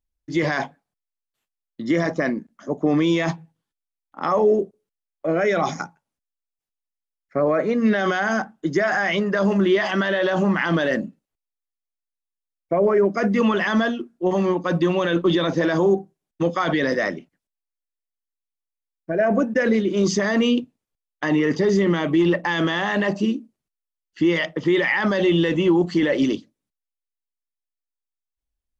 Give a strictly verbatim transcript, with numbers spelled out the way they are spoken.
جهة جهة حكومية أو غيرها، فهو إنما جاء عندهم ليعمل لهم عملا، فهو يقدم العمل وهم يقدمون الأجرة له مقابل ذلك. فلا بد للإنسان أن يلتزم بالأمانة في في العمل الذي وكل إليه.